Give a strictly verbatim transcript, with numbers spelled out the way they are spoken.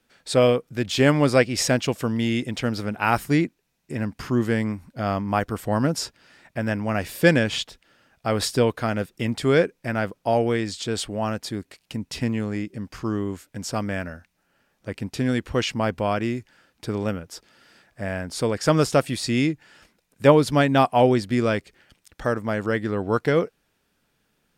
So the gym was like essential for me in terms of an athlete in improving um, my performance. And then when I finished, I was still kind of into it. And I've always just wanted to c- continually improve in some manner, like continually push my body to the limits. And so like some of the stuff you see, those might not always be like part of my regular workout.